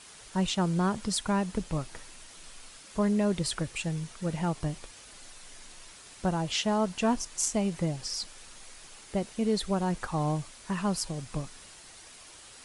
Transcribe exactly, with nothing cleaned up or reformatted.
I shall not describe the book, for no description would help it. But I shall just say this, that it is what I call a household book.